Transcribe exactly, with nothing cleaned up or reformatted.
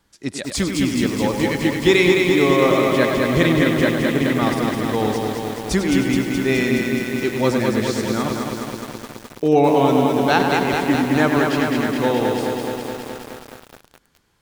It's, yeah. it's too easy of a goal. If you're, if you're getting your objective, hitting your objective, hitting your milestones and goals too easy, then it wasn't ambitious enough. Or on the back end, if you're never achieving your goals,